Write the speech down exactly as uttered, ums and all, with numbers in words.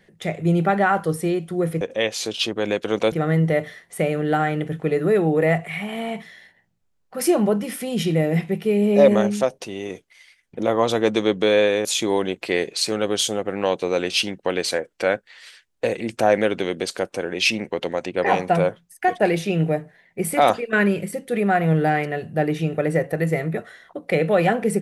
cioè vieni pagato se tu esserci per le prenotazioni. effettivamente sei online per quelle due ore. Eh, così è un po' difficile Eh, ma perché infatti la cosa che dovrebbe azioni è che se una persona prenota dalle cinque alle sette, eh, il timer dovrebbe scattare alle cinque scatta, automaticamente. scatta alle Perché... cinque e se tu Ah, rimani, e se tu rimani online al- dalle cinque alle sette ad esempio, ok, poi anche se